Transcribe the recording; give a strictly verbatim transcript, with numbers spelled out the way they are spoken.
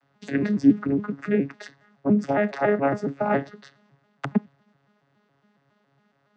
sehr intensiv geprägt und sei teilweise veraltet.